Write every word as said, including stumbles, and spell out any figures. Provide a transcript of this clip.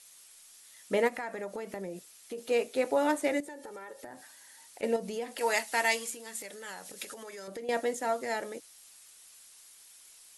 Ven acá, pero cuéntame, ¿qué, qué, qué puedo hacer en Santa Marta en los días que voy a estar ahí sin hacer nada? Porque como yo no tenía pensado quedarme,